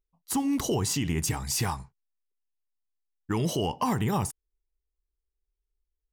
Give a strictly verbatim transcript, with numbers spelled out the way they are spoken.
宗拓系列奖项，荣获二零二三